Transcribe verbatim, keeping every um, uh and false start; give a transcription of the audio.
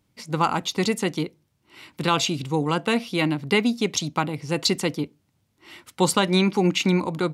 z čtyřiceti dvou. V dalších dvou letech jen v devíti případech ze třiceti. V posledním funkčním období